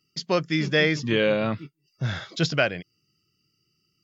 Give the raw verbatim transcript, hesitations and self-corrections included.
Facebook these days. Yeah. Just about any.